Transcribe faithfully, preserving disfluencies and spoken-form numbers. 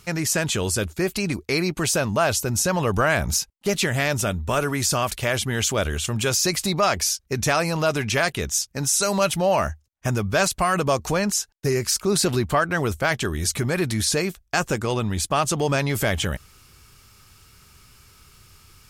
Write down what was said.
and essentials at fifty to eighty percent less than similar brands. Get your hands on buttery soft cashmere sweaters from just sixty bucks, Italian leather jackets, and so much more. And the best part about Quince, they exclusively partner with factories committed to safe, ethical, and responsible manufacturing.